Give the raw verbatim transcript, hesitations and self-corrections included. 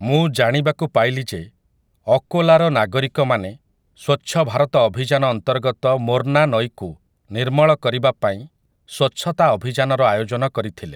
ମୁଁ ଜାଣିବାକୁ ପାଇଲି ଯେ ଅକୋଲାର ନାଗରିକମାନେ ସ୍ୱଚ୍ଛ ଭାରତ ଅଭିଯାନ ଅନ୍ତର୍ଗତ ମୋର୍ନା ନଈକୁ ନିର୍ମଳ କରିବା ପାଇଁ ସ୍ୱଚ୍ଛତା ଅଭିଯାନର ଆୟୋଜନ କରିଥିଲେ ।